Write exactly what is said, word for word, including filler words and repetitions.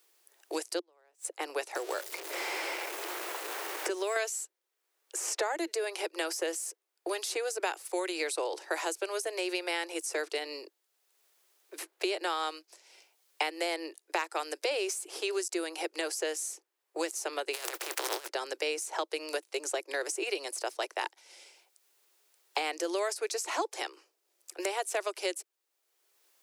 with Dolores and with her work. Dolores started doing hypnosis when she was about forty years old. Her husband was a Navy man. He'd served in Vietnam. And then back on the base, he was doing hypnosis with some of the other people who lived on the base, helping with things like nervous eating and stuff like that. And Dolores would just help him. And they had several kids.